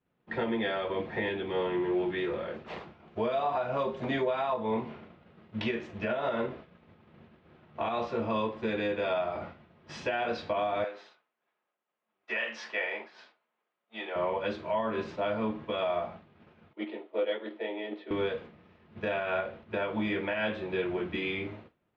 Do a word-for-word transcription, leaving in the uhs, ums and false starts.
coming album, Pandemonium, will be like. Well, I hope the new album gets done. I also hope that it uh, satisfies Dead Skanks, you know, as artists. I hope uh, we can put everything into it that that we imagined it would be.